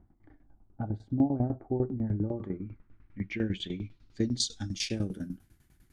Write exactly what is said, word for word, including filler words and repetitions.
At a small airport near Lodi, New Jersey, Vince and Sheldon.